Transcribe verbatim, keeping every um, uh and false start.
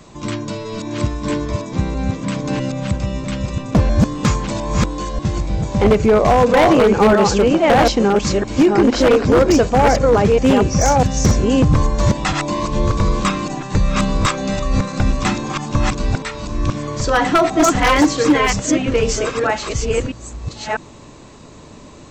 And if you're already well, an artist or professional, you can create works of art like these. So I hope this answers these three basic questions.